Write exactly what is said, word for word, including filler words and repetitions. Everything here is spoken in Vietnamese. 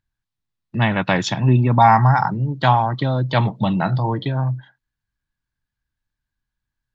Này là tài sản riêng do ba má ảnh cho chứ cho một mình ảnh thôi chứ